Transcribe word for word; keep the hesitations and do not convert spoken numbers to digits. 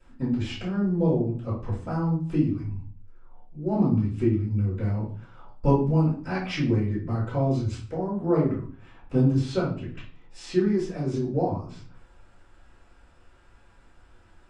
in the stern mold of profound feeling, womanly feeling no doubt, but one actuated by causes far greater than the subject, serious as it was.